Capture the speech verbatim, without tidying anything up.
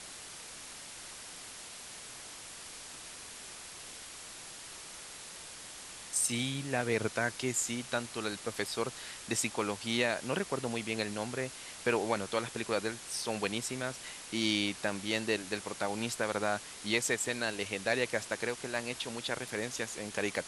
Sí, la verdad que sí, tanto el profesor de psicología, no recuerdo muy bien el nombre, pero bueno, todas las películas de él son buenísimas y también del, del protagonista, ¿verdad? Y esa escena legendaria que hasta creo que le han hecho muchas referencias en caricaturas